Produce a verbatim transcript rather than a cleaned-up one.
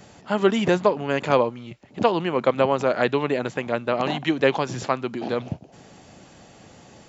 !huh! really he doesn't talk to Mecha about me. He talk to me about Gundam once. I I don't really understand Gundam. I only build them cause it's fun to build them.